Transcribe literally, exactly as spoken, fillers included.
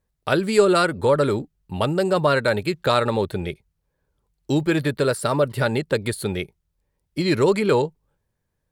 alveolar గోడలు మందంగా మారడానికి కారణమవుతుంది, ఊపిరితిత్తుల సామర్థ్యాన్ని తగ్గిస్తుంది, ఇది రోగిలో